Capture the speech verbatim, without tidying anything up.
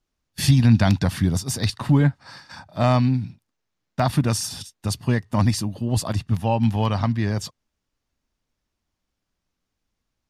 Vielen Dank dafür. Das ist echt cool. Ähm, dafür, dass das Projekt noch nicht so großartig beworben wurde, haben wir jetzt